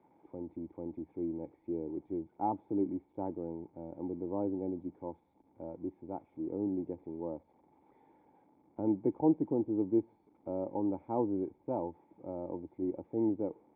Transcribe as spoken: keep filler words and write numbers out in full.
twenty twenty-three next year, which is absolutely staggering. Uh, and with the rising energy costs, uh, this is actually only getting worse. And the consequences of this uh, on the houses itself, uh, obviously, are things that